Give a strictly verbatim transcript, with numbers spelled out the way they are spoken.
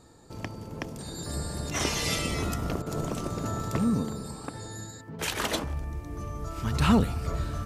Ooh. My darling,